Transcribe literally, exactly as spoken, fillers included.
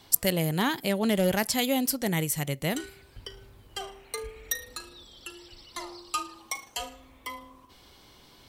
Asteleena, egunero irratsaioa entzuten ari zarete.